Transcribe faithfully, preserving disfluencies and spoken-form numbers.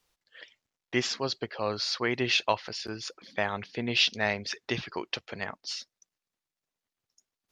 This was because Swedish officers found Finnish names difficult to pronounce.